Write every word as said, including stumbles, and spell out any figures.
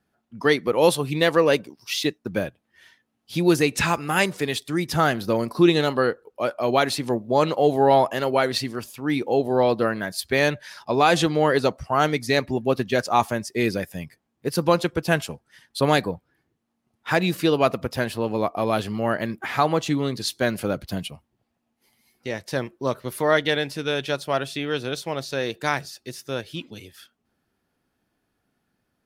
great, but also he never like shit the bed. He was a top nine finish three times, though, including a number a, a wide receiver one overall and a wide receiver three overall during that span. Elijah Moore is a prime example of what the Jets offense is, I think. It's a bunch of potential. So, Michael, how do you feel about the potential of Elijah Moore, and how much are you willing to spend for that potential? Yeah, Tim, look, before I get into the Jets wide receivers, I just want to say, guys, it's the heat wave.